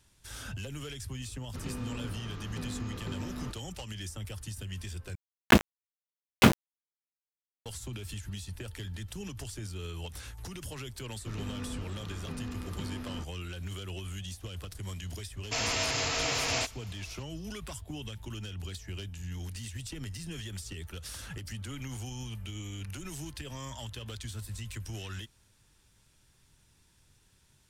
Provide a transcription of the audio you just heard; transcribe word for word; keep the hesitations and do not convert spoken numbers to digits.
La nouvelle exposition Artistes dans la ville a débuté ce week-end à Montcoutan. Parmi les cinq artistes invités cette année, morceaux d'affiches publicitaires qu'elle détourne pour ses œuvres. Coup de projecteur dans ce journal sur l'un des articles proposés par la nouvelle revue d'histoire et patrimoine du Bressuirais, François Deschamps, ou le parcours d'un colonel bressuirais du au dix-huitième et dix-neuvième siècle. Et puis deux nouveaux, de, deux nouveaux terrains en terre battue synthétique pour les